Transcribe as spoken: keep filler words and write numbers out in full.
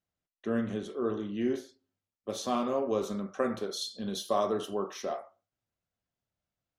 During his early youth, Bassano was an apprentice in his father's workshop.